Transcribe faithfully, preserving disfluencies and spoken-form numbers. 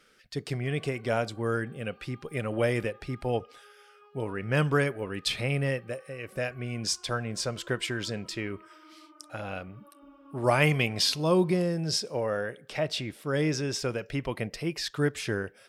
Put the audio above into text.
to communicate God's word in a people in a way that people will remember it, will retain it. That, if that means turning some scriptures into um, rhyming slogans or catchy phrases so that people can take scripture